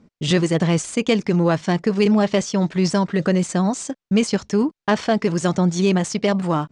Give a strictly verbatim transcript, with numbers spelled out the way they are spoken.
Je vous adresse ces quelques mots afin que vous et moi fassions plus ample connaissance, mais surtout, afin que vous entendiez ma superbe voix.